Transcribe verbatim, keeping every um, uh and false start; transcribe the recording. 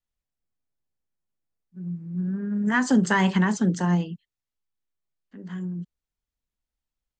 อืมน่าสนใจค่ะน่าสนใจเป็นทาง